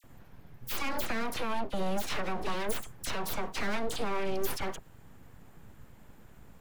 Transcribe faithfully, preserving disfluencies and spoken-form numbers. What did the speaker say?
Some time-carried bees have advanced types of time-carrying structures.